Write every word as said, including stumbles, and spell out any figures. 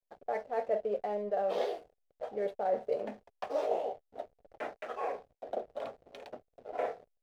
backpack at the end of your side seam.